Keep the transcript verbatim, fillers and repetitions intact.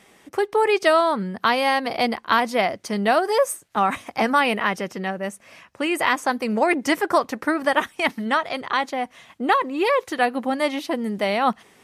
풋볼이죠. I am an 아재 to know this? Or am I an 아재 to know this? Please ask something more difficult to prove that I am not an 아재. Not yet! 라고 보내주셨는데요.